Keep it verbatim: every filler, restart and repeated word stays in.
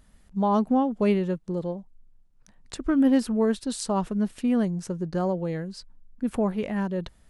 Magua waited a little, to permit his words to soften the feelings of the Delawares, before he added,